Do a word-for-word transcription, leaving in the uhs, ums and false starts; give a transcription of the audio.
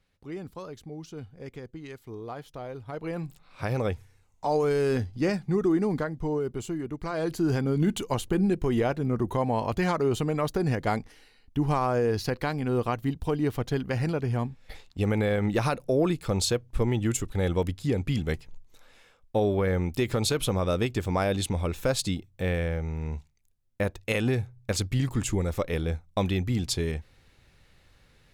Brian Frederiksmose, aka B F Lifestyle. Hej Brian. Hej Henrik. Og øh, ja, nu er du endnu en gang på besøg, og du plejer altid at have noget nyt og spændende på hjertet, når du kommer, og det har du jo simpelthen også den her gang. Du har øh, sat gang i noget ret vildt. Prøv lige at fortælle, hvad handler det her om? Jamen, øh, jeg har et årligt koncept på min YouTube-kanal, hvor vi giver en bil væk. Og øh, det er et koncept, som har været vigtigt for mig at, ligesom at holde fast i, øh, at alle, altså bilkulturen er for alle. Om det er en bil til